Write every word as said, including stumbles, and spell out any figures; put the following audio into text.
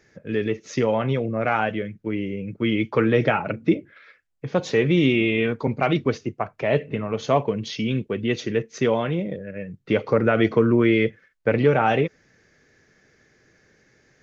le lezioni o un orario in cui, in cui collegarti e facevi, compravi questi pacchetti, non lo so, con cinque dieci lezioni, eh, ti accordavi con lui per gli orari